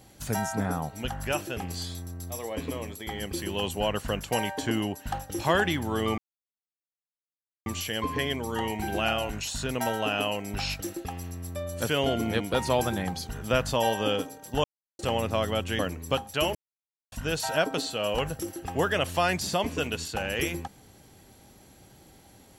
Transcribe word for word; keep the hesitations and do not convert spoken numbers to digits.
MacGuffins now. MacGuffins, otherwise known as the A M C Lowe's Waterfront twenty-two Party Room, Champagne Room, Lounge, Cinema Lounge, that's, Film. Yep, that's all the names. That's all the... Look, I don't want to talk about Jay Martin, but don't... This episode, we're going to find something to say